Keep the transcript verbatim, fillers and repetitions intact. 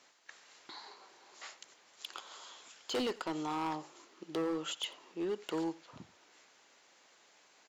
телеканал дождь ютуб.